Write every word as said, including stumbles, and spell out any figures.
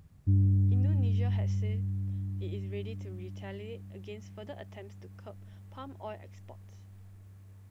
Indonesia has said it is ready to retaliate against further attempts to curb palm oil exports.